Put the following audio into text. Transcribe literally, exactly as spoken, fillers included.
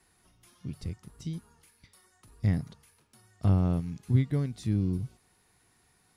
We take the t, and um, we're going to